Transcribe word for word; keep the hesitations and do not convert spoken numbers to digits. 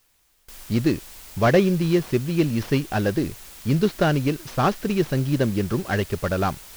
இது வட இந்திய செவ்வியல் இசை அல்லது இந்துஸ்தானியில் சாஸ்திரிய சங்கீதம் என்றும் அழைக்கப்படலாம்.